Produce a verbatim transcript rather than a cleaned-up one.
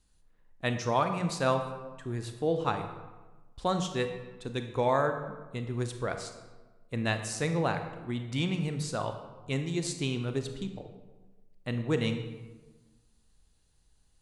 and drawing himself to his full height, plunged it to the guard into his breast, in that single act redeeming himself in the esteem of his people, and winning